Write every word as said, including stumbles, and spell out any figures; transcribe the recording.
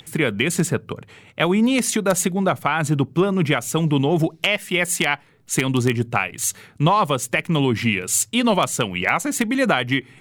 desse setor. É o início da segunda fase do plano de ação do novo F S A, sendo os editais Novas Tecnologias, Inovação e Acessibilidade